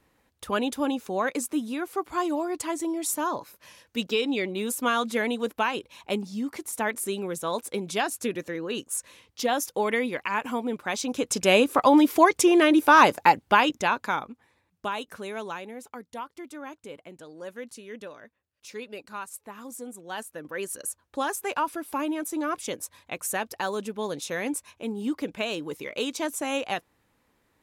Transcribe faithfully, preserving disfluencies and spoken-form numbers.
twenty twenty-four is the year for prioritizing yourself. Begin your new smile journey with Byte, and you could start seeing results in just two to three weeks. Just order your at-home impression kit today for only fourteen ninety-five at byte dot com. Byte clear aligners are doctor-directed and delivered to your door. Treatment costs thousands less than braces. Plus, they offer financing options, accept eligible insurance, and you can pay with your H S A F.